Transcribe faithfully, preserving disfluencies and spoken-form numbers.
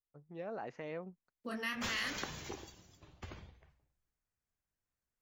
Nhớ lại xem. Của Nam hả?